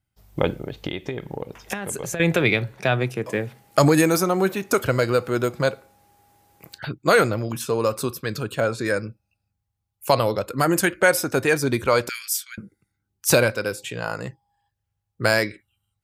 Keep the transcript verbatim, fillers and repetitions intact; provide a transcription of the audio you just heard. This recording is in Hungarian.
Vagy, vagy két év volt? Hát Jobban. Szerintem igen, kb. két év. Amúgy én ezen amúgy így tökre meglepődök, mert nagyon nem úgy szól a cucc, mint hogyha ez ilyen fanolgat. Mármint, hogy persze, tehát érződik rajta az, hogy szereted ezt csinálni. Meg